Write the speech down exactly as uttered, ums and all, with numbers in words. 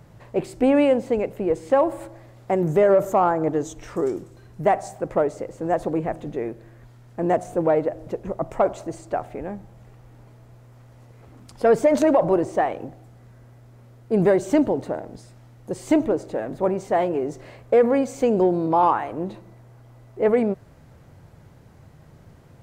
Experiencing it for yourself and verifying it as true. That's the process, and that's what we have to do. And that's the way to, to approach this stuff, you know. So essentially what Buddha's saying, in very simple terms, the simplest terms, what he's saying is every single mind, every